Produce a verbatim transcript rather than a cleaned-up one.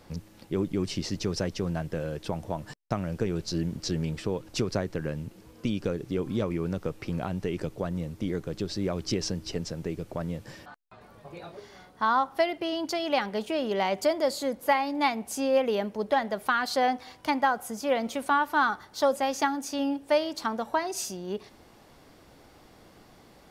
尤尤其是救灾救难的状况，当然更有指指明说，救灾的人第一个有要有那个平安的一个观念，第二个就是要戒慎虔诚的一个观念。好，菲律宾这一两个月以来，真的是灾难接连不断的发生，看到慈济人去发放受灾乡亲，非常的欢喜。